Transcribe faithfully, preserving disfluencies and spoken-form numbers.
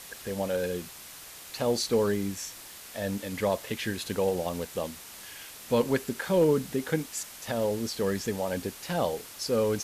if they want to tell stories and, and draw pictures to go along with them. But with the code, they couldn't tell the stories they wanted to tell. So